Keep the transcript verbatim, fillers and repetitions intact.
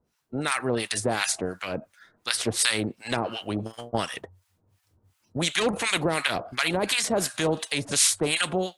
not really a disaster, but let's just say not what we wanted. We build from the ground up. Marinaikis has built a sustainable